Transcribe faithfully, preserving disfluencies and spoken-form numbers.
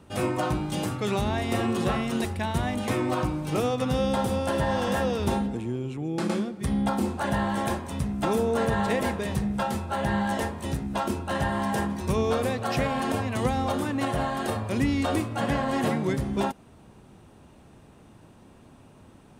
'Cause lions ain't the kind you love and hug. I just wanna be your teddy bear. Put a chain around my neck, lead me anywhere.